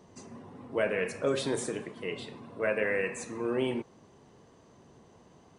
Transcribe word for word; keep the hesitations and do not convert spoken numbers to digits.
Whether it's ocean acidification, whether it's marine